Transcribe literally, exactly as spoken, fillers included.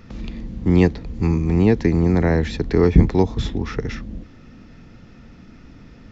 Нет, мне ты не нравишься, ты очень плохо слушаешь.